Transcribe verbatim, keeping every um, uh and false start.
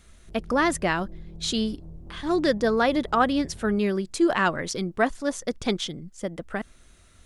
At Glasgow, she held a delighted audience for nearly two hours in breathless attention, said the press.